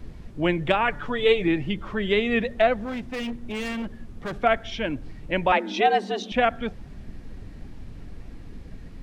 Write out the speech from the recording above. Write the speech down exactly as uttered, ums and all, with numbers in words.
When God created, He created everything in perfection. And by Genesis chapter